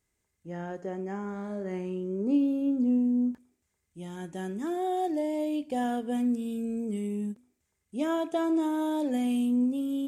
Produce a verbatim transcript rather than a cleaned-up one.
Yadanaleininu, Yadanale gavaninu, Yadanaleininu.